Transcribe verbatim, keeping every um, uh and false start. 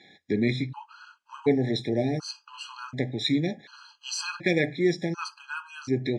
de México, buenos restaurantes, alta cocina. Y cerca de aquí están las pirámides de Teotihuacán.